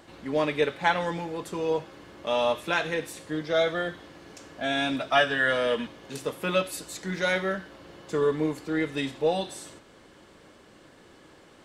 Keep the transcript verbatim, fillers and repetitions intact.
you want to get a panel removal tool, a flathead screwdriver, and either um, just a Phillips screwdriver to remove three of these bolts.